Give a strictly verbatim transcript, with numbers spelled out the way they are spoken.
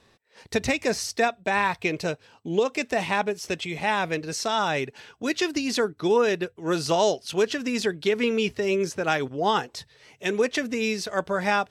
to take a step back and to look at the habits that you have and decide which of these are good results, which of these are giving me things that I want, and which of these are perhaps